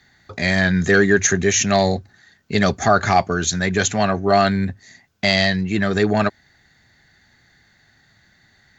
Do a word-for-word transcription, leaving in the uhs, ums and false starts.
and they're your traditional, you know, park hoppers, and they just want to run, and, you know, they want to